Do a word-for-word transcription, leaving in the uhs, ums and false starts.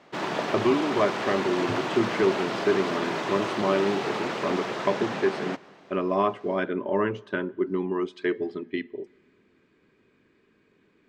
A blue and white trampoline with two children sitting on it. One smiling is in front of a couple kissing at a large white and orange tent with numerous tables and people.